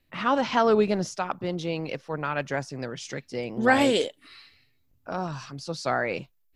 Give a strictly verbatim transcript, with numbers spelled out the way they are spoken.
how the hell are we going to stop binging if we're not addressing the restricting? Right. Like, oh, I'm so sorry.